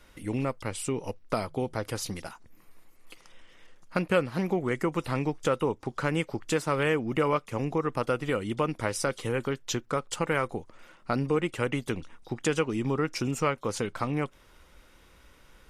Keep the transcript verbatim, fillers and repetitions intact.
용납할 수 없다고 밝혔습니다. 한편 한국 외교부 당국자도 북한이 국제사회의 우려와 경고를 받아들여 이번 발사 계획을 즉각 철회하고 안보리 결의 등 국제적 의무를 준수할 것을 강력